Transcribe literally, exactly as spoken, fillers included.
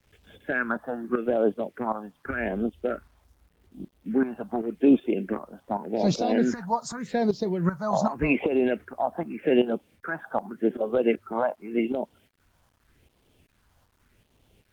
San Martin's Gravel is not part of his plans, but we as a board do see him as part of our so plans. So said what? Sorry, Simon said well, Ravel's oh, not. I think he said in a. I think he said in a press conference, if I read it correctly, he's not.